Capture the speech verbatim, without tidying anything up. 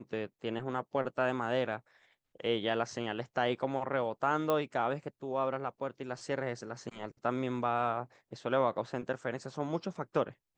te- tienes una puerta de madera, eh, ya la señal está ahí como rebotando y cada vez que tú abras la puerta y la cierres, la señal también va, eso le va a causar interferencia. Son muchos factores.